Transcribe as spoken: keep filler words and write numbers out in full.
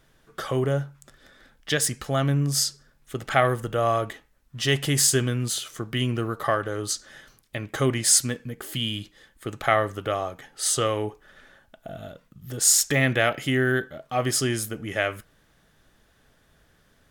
Coda, Jesse Plemons for The Power of the Dog, J K. Simmons for Being the Ricardos, and Cody Smith-McPhee for The Power of the Dog. So uh, the standout here, obviously, is that we have